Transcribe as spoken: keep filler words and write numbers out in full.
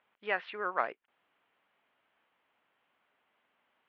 Yes, you were right.